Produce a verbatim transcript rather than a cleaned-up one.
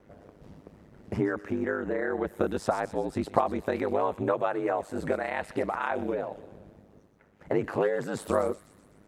Here, Peter there with the disciples, he's probably thinking, well, if nobody else is going to ask him, I will. And he clears his throat